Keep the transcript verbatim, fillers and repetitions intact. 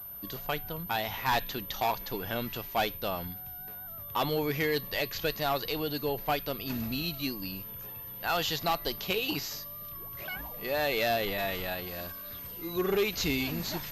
to fight them. I had to talk to him to fight them. I'm over here expecting I was able to go fight them immediately. That was just not the case. Yeah, yeah, yeah, yeah, yeah. Greetings.